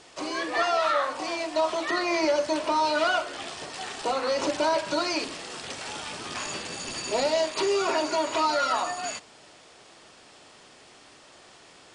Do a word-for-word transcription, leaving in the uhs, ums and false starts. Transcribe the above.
Team go! Team number three has been fired up. Start racing back three. And two has been fired up.